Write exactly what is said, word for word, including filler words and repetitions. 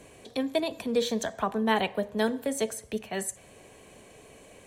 Infinite conditions are problematic with known physics because